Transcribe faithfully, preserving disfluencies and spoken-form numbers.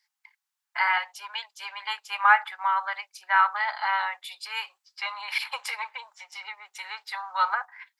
E, Cemil, Cemile, Cemal, Cumaları, Cilalı, e, Cüce, Cenif'in Cicili, Bicili, Cumbalı,